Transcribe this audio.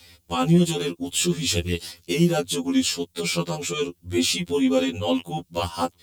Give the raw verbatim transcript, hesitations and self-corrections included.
পানীয় জলের উৎস হিসেবে এই রাজ্যগুলির সত্তর শতাংশের বেশি পরিবারের নলকূপ বা হাত